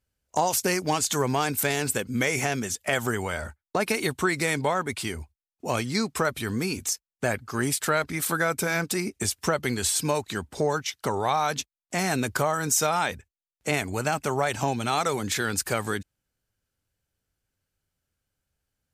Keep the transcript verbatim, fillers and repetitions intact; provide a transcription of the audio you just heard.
Allstate wants to remind fans that mayhem is everywhere, like at your pregame barbecue. While you prep your meats, that grease trap you forgot to empty is prepping to smoke your porch, garage, and the car inside. And without the right home and auto insurance coverage,